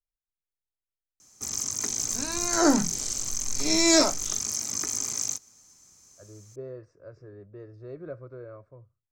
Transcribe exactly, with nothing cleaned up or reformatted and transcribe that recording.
Elle est belle, ah, elle est belle. J'avais vu la photo la dernière fois.